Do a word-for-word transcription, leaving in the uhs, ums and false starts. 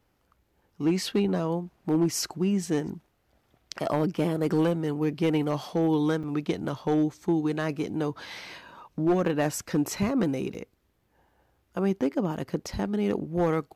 At least we know when we squeeze in an organic lemon, we're getting a whole lemon. We're getting a whole food. We're not getting no water that's contaminated. I mean, think about it. Contaminated water